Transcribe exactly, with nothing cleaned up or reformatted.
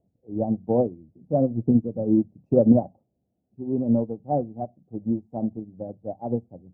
a young boy. One of the things that I used to cheer me up. To win a Nobel Prize, you have to produce something that the others have